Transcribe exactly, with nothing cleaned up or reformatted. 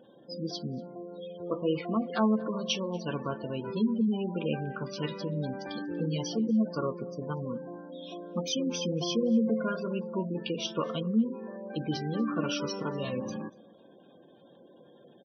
с детьми. Пока их мать Алла Пугачева зарабатывает деньги на юбилейном концерте в Минске и не особенно торопится домой. Максим всеми силами доказывает публике, что они и без нее хорошо справляются.